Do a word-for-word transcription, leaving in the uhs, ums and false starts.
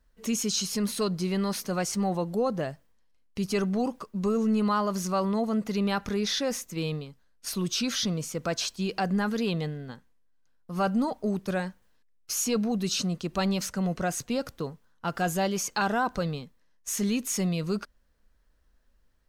тысяча семьсот девяносто восьмого года Петербург был немало взволнован тремя происшествиями, случившимися почти одновременно. В одно утро все будочники по Невскому проспекту оказались арапами с лицами, вык...